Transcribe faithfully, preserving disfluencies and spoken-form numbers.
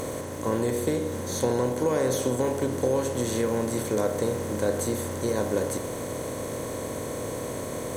En effet, son emploi est souvent plus proche du gérondif latin datif et ablatif.